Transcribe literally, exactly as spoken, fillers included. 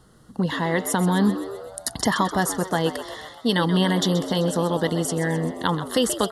we hired someone to help us with like, you know, managing things a little bit easier and on the Facebook